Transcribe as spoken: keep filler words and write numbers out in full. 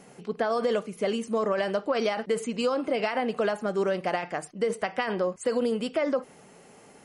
El diputado del oficialismo, Rolando Cuellar, decidió entregar a Nicolás Maduro en Caracas, destacando, según indica el documento,